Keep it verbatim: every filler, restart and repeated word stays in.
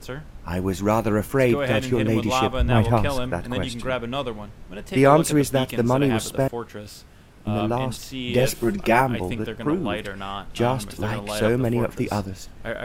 Sir? I was rather afraid that your ladyship might ask him, that and then question. You can grab another one. The answer is that the money was spent in the last um, desperate gamble that proved, just um, like so many of the others. I,